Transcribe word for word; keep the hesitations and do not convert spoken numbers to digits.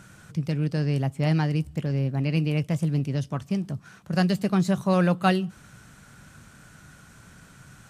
Este bruto de la Ciudad de Madrid, pero de manera indirecta es el veintidós por ciento. Por tanto, este Consejo Local